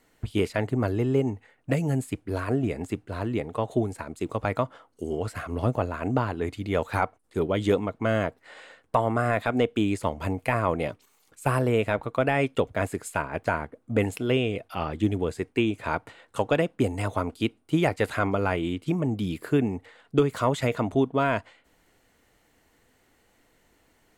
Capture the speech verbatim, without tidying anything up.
แอปพลิเคชันขึ้นมาเล่นๆได้เงินสิบล้านเหรียญสิบล้านเหรียญก็คูณสามสิบเข้าไปก็โอ้โหสามร้อยกว่าล้านบาทเลยทีเดียวครับถือว่าเยอะมากๆต่อมาครับในปีสองพันเก้าเนี่ยซาเลครับเขาก็ได้จบการศึกษาจาก Bentley เอ่อ University ครับเขาก็ได้เปลี่ยนแนวความคิดที่อยากจะทำอะไรที่มันดีขึ้นโดยเขาใช้คำพูดว่า